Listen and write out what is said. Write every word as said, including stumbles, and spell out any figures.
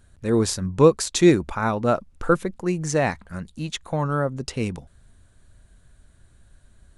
There was some books, too, piled up perfectly exact on each corner of the table.